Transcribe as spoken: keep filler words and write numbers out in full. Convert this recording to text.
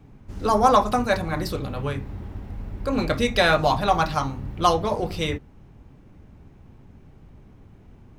เราว่าเราก็ตั้งใจทำงานที่สุดแล้วนะเว้ยก็เหมือนกับที่แกบอกให้เรามาทำเราก็โอเค